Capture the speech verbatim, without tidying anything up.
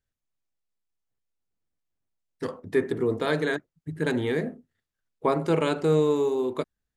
No, te, te preguntaba que la vez que fuiste a la nieve, ¿cuánto rato, cua-